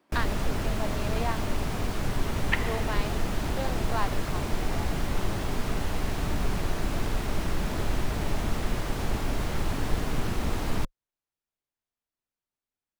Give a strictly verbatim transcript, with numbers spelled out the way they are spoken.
อ่านหนังสือพิมพ์วันนี้หรือยังรู้ไหมเรื่องกลายเป็นข่าว